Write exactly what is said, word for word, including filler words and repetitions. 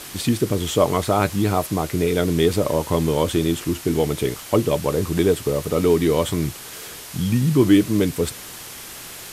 de sidste par sæsoner, så har de haft marginalerne med sig og kommet også ind i et slutspil, hvor man tænker, hold da op, hvordan kunne det lade sig gøre, for der lå de også sådan lige på vippen, men for